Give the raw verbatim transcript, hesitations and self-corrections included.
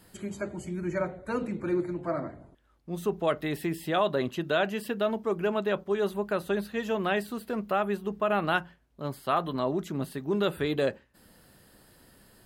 que a gente está conseguindo gerar tanto emprego aqui no Paraná. Um suporte essencial da entidade se dá no Programa de Apoio às Vocações Regionais Sustentáveis do Paraná, lançado na última segunda-feira.